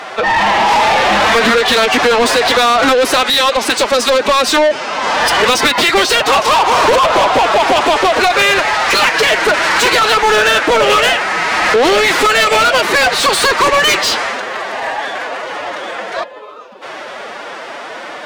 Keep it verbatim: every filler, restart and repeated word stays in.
Madoula qui la récupère, Roussel qui va le resservir dans cette surface de réparation. Il va se mettre pied gauche et trois francs. La belle claquette du gardien boulonnais pour le relais. Oh, il fallait avoir la main ferme sur ce communique.